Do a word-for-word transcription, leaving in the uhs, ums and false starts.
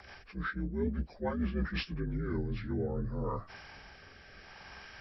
so she will be quite as interested in you as you are in her.